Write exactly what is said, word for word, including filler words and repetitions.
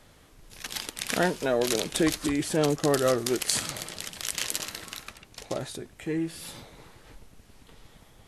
Alright, now we're going to take the sound card out of its plastic case.